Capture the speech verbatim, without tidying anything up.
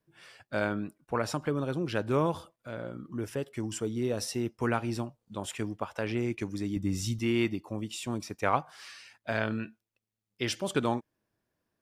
Euh, pour la simple et bonne raison que j'adore euh, le fait que vous soyez assez polarisant dans ce que vous partagez, que vous ayez des idées, des convictions, et cetera. Euh, et je pense que dans